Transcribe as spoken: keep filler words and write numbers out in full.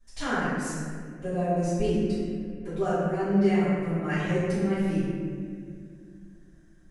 Times that I was beat, the blood run down from my head to my feet.